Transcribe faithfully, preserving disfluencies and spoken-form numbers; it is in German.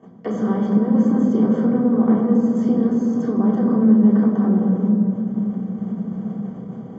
Es reicht mindestens die Erfüllung nur eines Zieles zum Weiterkommen in der Kampagne.